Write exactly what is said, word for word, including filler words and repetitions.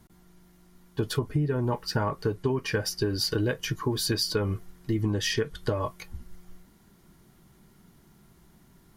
The torpedo knocked out the "Dorchester's" electrical system, leaving the ship dark.